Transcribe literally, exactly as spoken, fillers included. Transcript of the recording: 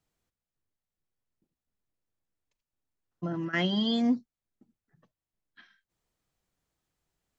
Bermain